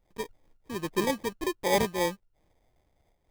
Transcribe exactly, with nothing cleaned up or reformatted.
இதுக்குள்ள எப்படி போறது?